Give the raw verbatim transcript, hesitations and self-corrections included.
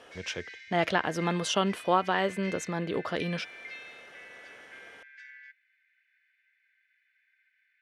gecheckt. Naja klar, also man muss schon vorweisen, dass man die ukrainische